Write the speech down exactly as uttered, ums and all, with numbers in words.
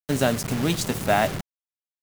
enzymes can reach the fat